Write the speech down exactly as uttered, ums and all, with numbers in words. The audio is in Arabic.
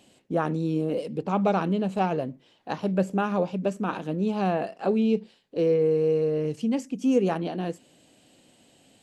يعني بتعبر عننا فعلا. احب اسمعها واحب اسمع اغانيها قوي. آه، في ناس كتير يعني انا